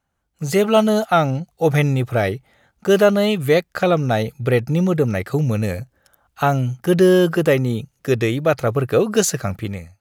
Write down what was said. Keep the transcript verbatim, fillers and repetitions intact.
जेब्लानो आं अभेननिफ्राय गोदानै बेक खालामनाय ब्रेडनि मोदोमनायखौ मोनो, आं गोदो-गोदायनि गोदै बाथ्राफोरखौ गोसोखांफिनो।